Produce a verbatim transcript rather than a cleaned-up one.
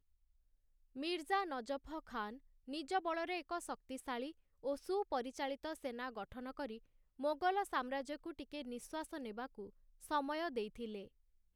ମିର୍ଜା ନଜଫ ଖାନ୍ ନିଜ ବଳରେ ଏକ ଶକ୍ତିଶାଳୀ ଓ ସୁପରିଚାଳିତ ସେନା ଗଠନ କରି ମୋଗଲ ସାମ୍ରାଜ୍ୟକୁ ଟିକେ ନିଶ୍ୱାସ ନେବାକୁ ସମୟ ଦେଇଥିଲେ ।